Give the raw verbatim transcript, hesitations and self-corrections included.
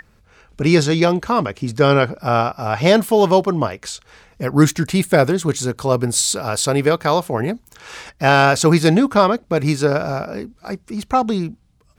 But he is a young comic. He's done a, a, a handful of open mics at Rooster T. Feathers, which is a club in uh, Sunnyvale, California. Uh, so he's a new comic, but he's a uh, I, he's probably